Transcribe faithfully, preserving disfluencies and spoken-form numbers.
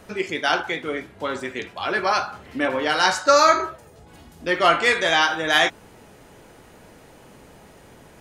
digital que tú puedes decir, vale, va, me voy a la Store de cualquier, de la, de la